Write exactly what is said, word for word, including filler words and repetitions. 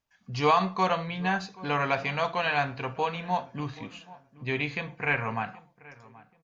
Joan Corominas lo relacionó con el antropónimo Lucius, de origen prerromano.